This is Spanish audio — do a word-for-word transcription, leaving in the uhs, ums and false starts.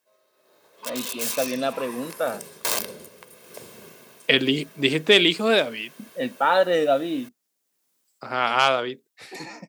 Ahí piensa bien la pregunta. El, dijiste el hijo de David. El padre de David. Ajá, ah, David.